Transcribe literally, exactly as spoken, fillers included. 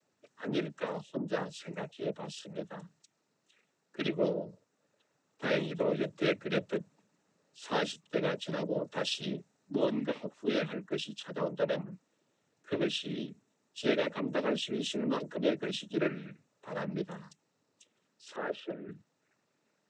아닐까 혼자 생각해 봤습니다. 그리고 다행히도 여태 그랬듯 사십 대가 지나고 다시 뭔가 후회할 것이 찾아온다면 그것이 제가 감당할 수 있을 만큼의 것이기를 바랍니다. 사실